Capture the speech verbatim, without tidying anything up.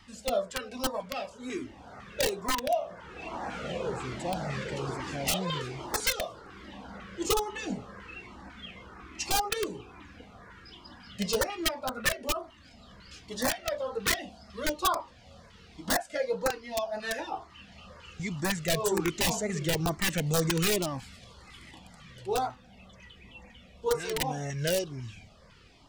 and stuff, trying to deliver a box for you. Hey, grow up. What's up? What you gonna do? What you gonna do? Get your head knocked out today, bro. Get your head knocked out today. Real talk. You best carry your button you all in the hell. You best got oh, two to three seconds to get my pants to blow your head off. What? What's nothing, man, nothing.